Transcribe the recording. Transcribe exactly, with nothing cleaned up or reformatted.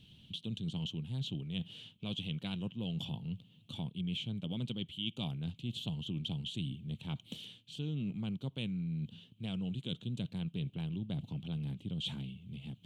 จนถึงสองพันห้าสิบเนี่ยเราจะเห็นการลดลงของของ emission แต่ว่ามันจะไปพีคก่อนนะที่สองพันยี่สิบสี่นะครับซึ่งมันก็เป็นแนวโน้มที่เกิดขึ้นจากการเปลี่ยนแปลงรูปแบบของพลังงานที่เราใช้นะครับ